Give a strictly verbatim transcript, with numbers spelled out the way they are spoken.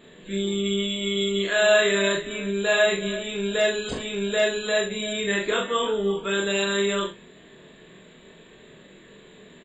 في آيات الله إلا, إلا الذين كفروا فلا يغفرون